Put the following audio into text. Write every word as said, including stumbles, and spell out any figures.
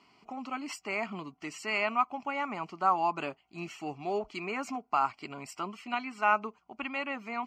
controle externo do T C E no acompanhamento da obra e informou que, mesmo o parque não estando finalizado, o primeiro evento